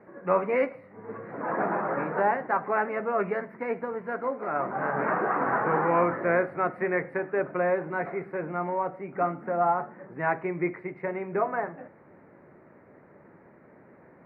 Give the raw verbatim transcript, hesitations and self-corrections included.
Dovnitř? Víte, takhle mě bylo ženské, to by se koukal. Dovolte, snad si nechcete plést naši seznamovací kancelář s nějakým vykřičeným domem.